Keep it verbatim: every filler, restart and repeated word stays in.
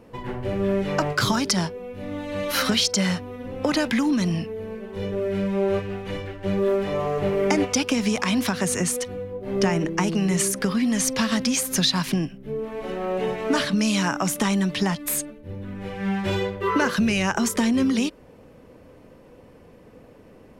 Ob Kräuter, Früchte oder Blumen. Entdecke, wie einfach es ist, dein eigenes grünes Paradies zu schaffen. Mach mehr aus deinem Platz. Mach mehr aus deinem Leben.